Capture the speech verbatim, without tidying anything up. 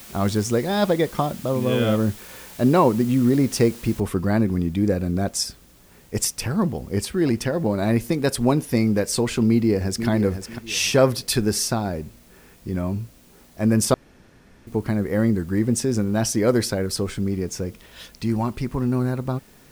I was just like, ah, if I get caught, blah, blah, blah, yeah. whatever. And no, that you really take people for granted when you do that. And that's, it's terrible. It's really terrible. And I think that's one thing that social media has media kind of has kind shoved to the side, you know, and then some people kind of airing their grievances. And then that's the other side of social media. It's like, do you want people to know that about?